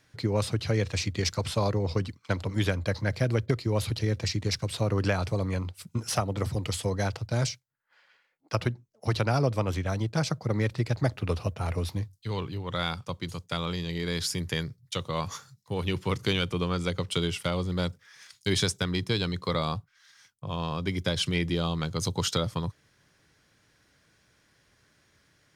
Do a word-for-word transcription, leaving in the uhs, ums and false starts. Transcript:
Tök jó az, hogyha értesítést kapsz arról, hogy nem tudom, üzentek neked, vagy tök jó az, hogyha értesítést kapsz arról, hogy leállt valamilyen számodra fontos szolgáltatás. Tehát, hogy hogyha nálad van az irányítás, akkor a mértéket meg tudod határozni. Jól, jól rá tapintottál a lényegére, és szintén csak a Cal Newport könyvet tudom ezzel kapcsolatban is felhozni, mert ő is ezt említi, hogy amikor a, a digitális média, meg az okostelefonok